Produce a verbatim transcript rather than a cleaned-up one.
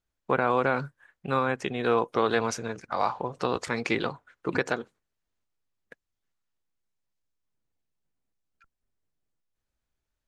Por ahora no he tenido problemas en el trabajo, todo tranquilo. ¿Tú qué tal?